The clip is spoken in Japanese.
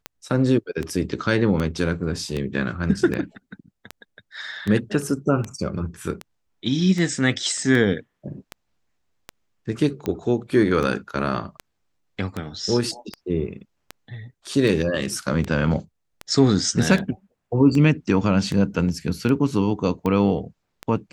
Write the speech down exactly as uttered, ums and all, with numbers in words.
さんじゅうびょうで着いて帰りもめっちゃ楽だし、みたいな感じで。めっちゃ釣ったんですよ、夏。いいですね、キス。で、結構高級魚だから、いや、わかります。美味しいし、え綺麗じゃないですか、見た目も。そうですで、さっき、ね。昆布締めっていうお話があったんですけど、それこそ僕はこれを、こうやっ